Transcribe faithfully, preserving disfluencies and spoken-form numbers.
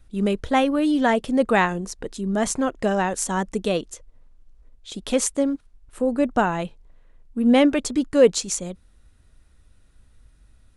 You may play where you like in the grounds, but you must not go outside the gate." She kissed them for goodbye. "Remember to be good," she said.